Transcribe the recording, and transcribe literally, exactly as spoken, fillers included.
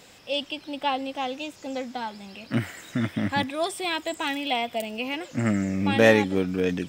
एक एक निकाल निकाल के इसके अंदर डाल देंगे। हर रोज से यहाँ पे पानी लाया करेंगे, है ना? Very good, very